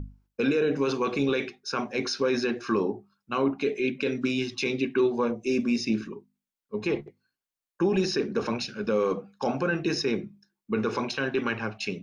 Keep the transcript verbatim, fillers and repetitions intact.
Earlier it was working like some X Y Z flow. Now it can, it can be changed to A B C flow. Okay, tool is same, the function, the component is same, but the functionality might have changed.